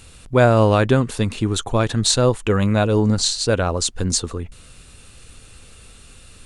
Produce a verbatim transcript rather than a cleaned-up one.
"Well, I don't think he was quite himself during that illness," said Alice pensively.